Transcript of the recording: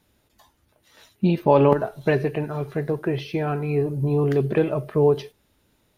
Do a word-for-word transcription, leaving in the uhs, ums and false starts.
He followed President Alfredo Cristiani's new liberal approach.